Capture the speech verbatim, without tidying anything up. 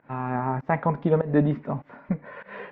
à cinquante kilomètres de distance.